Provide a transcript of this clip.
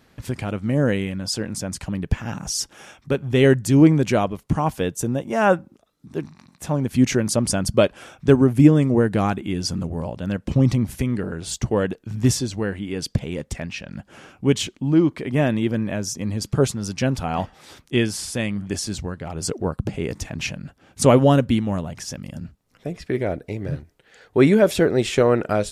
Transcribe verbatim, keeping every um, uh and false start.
the God of Mary, in a certain sense, coming to pass. But they're doing the job of prophets, and that, yeah, they're telling the future in some sense, but they're revealing where God is in the world, and they're pointing fingers toward this is where he is, pay attention, which Luke, again, even as in his person as a Gentile, is saying this is where God is at work, pay attention. So I want to be more like Simeon. Thanks be to God. Amen. Well, you have certainly shown us